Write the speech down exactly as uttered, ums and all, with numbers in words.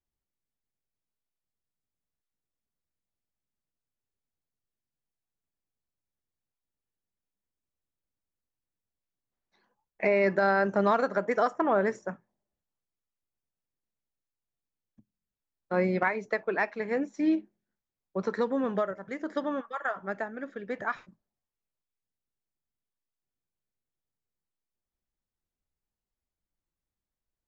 ايه ده؟ انت النهارده اتغديت اصلا ولا لسه؟ طيب عايز تاكل اكل هيلسي وتطلبه من بره؟ طب ليه تطلبه من بره؟ ما تعمله في البيت احلى.